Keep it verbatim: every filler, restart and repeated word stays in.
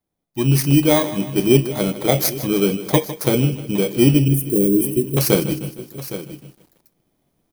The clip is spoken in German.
Bundesliga und belegt einen Platz unter den Top Ten in der ewigen Scorerliste derselbigen.